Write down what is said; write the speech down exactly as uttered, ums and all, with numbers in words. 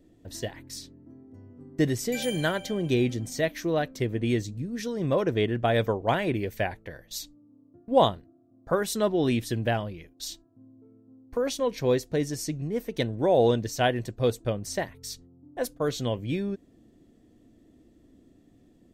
of sex. The decision not to engage in sexual activity is usually motivated by a variety of factors. one. Personal beliefs and values. Personal choice plays a significant role in deciding to postpone sex, as personal views,